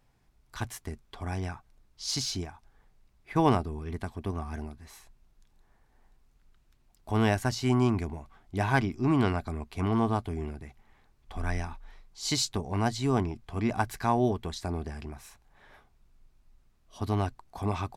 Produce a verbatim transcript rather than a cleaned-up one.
かつて虎や獅子や豹などを入れたことがあるのです。この優しい人魚もやはり海の中の獣だというので、虎や獅子と同じように取り扱おうとしたのであります。ほどなくこの箱